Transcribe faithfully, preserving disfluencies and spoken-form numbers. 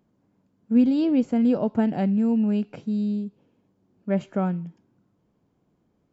Willie recently opened a new Mui Kee restaurant